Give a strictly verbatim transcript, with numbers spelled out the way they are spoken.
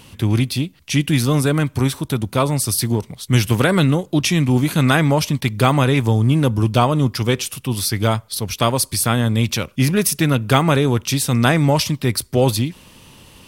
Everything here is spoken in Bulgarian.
метеорити, чието извънземен произход е доказан със сигурност. Междувременно, учени доловиха най-мощните гама-рей вълни, наблюдавани от човечеството до сега, съобщава списание Nature. Изблиците на гама-рей лъчи са най-мощните експлозии,